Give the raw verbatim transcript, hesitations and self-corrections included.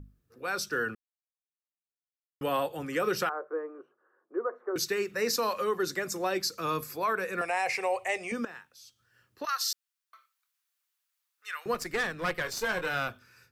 Western. While on the other side of things, New Mexico State, they saw overs against the likes of Florida International and UMass. Plus, you know, once again, like I said, uh,